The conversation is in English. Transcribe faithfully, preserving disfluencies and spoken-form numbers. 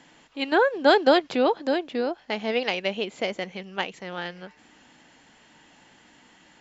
You know don't don't you don't you like having like the headsets and hand mics and one